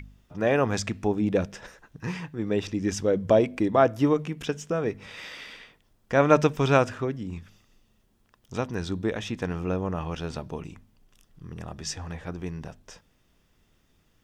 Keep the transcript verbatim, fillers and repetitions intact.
nejenom hezky povídat, vymýšlí ty svoje bajky, má divoký představy. Kam na to pořád chodí? Zatne zuby, až jí ten vlevo nahoře zabolí. Měla by si ho nechat vyndat.